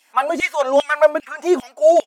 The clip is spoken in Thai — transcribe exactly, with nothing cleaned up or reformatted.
มันไม่ใช่ส่วนรวมมันมันเป็นพื้นที่ของกู